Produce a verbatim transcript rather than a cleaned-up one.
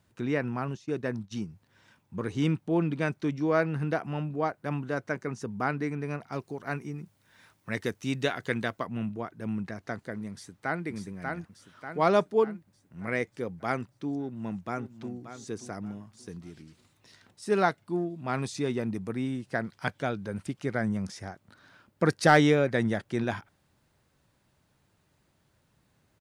sekalian manusia dan jin, berhimpun dengan tujuan hendak membuat dan mendatangkan sebanding dengan Al-Quran ini, mereka tidak akan dapat membuat dan mendatangkan yang setanding dengannya, walaupun mereka bantu membantu sesama sendiri. Selaku manusia yang diberikan akal dan fikiran yang sihat, percaya dan yakinlah